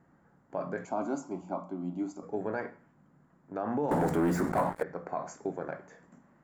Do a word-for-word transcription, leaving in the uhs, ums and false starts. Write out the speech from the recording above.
but the charges may help to reduce the overnight number of motorists who park at the parks overnight.